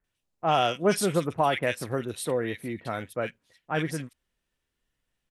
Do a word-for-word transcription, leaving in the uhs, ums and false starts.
Uh, listeners of the podcast have heard this story a few times, but I was in